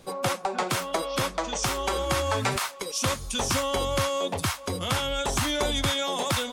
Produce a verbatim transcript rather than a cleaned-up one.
شد که شد همه